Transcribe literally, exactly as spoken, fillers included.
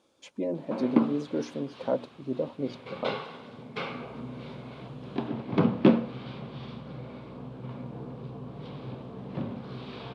Spielen hätte die Lesegeschwindigkeit jedoch nicht gereicht.